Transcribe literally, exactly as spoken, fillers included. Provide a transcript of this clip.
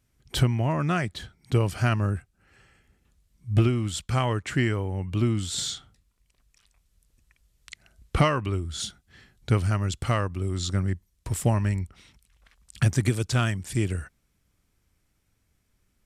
Tomorrow night, Dove Hammer Blues Power Trio, or Blues Power Blues. Dove Hammer's Power Blues is going to be performing at the Give a Time Theatre.